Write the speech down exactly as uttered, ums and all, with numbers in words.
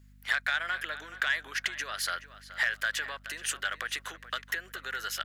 ह्या कारणाक लागून कांय गोष्टी ज्यो आसात हेल्थाच्या बाबतींत सुदारपाची खूब अत्यंत गरज आसा.